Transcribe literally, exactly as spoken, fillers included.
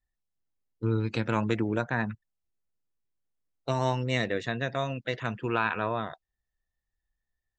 เออแกไปลองไปดูแล้วกันตองเนี่ยเดี๋ยวฉันจะต้องไปทำธุระแล้วอ่ะ